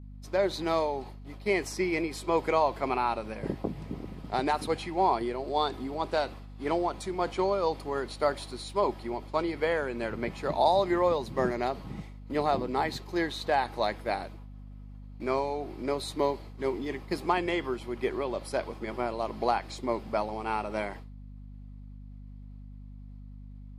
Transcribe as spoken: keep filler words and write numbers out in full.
There's no, you can't see any smoke at all coming out of there. And that's what you want. You don't want, you want that, you don't want too much oil to where it starts to smoke. You want plenty of air in there to make sure all of your oil's burning up. And you'll have a nice clear stack like that. No, no smoke, no, you know, because my neighbors would get real upset with me if I had a lot of black smoke bellowing out of there.